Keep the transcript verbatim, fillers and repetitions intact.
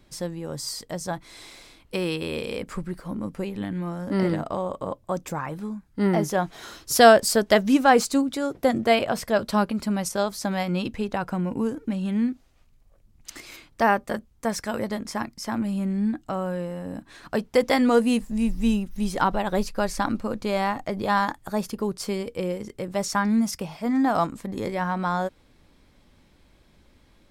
så er vi også altså, øh, publikummet på en eller anden måde, mm. eller, og, og, og drivet. Mm. Altså, så, så da vi var i studiet den dag og skrev Talking to Myself, som er en E P, der kommer ud med hende, Der, der, der skrev jeg den sang sammen med hende, og, øh, og det, den måde, vi, vi, vi, vi arbejder rigtig godt sammen på, det er, at jeg er rigtig god til, øh, hvad sangene skal handle om, fordi at jeg har meget